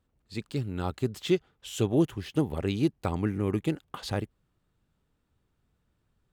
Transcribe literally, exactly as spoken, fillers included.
زِ کینٛہہ نٲقد چھِ ثبوت وُچھنہٕ ورٲیی تامل ناڈو کٮ۪ن آثار